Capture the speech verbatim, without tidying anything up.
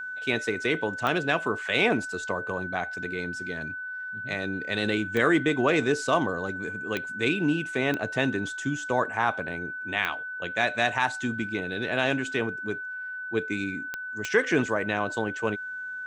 can't say it's April. The time is now for fans to start going back to the games again. Mm-hmm. And and in a very big way this summer, like like they need fan attendance to start happening now. Like that that has to begin. And and I understand with with with the restrictions right now, it's only twenty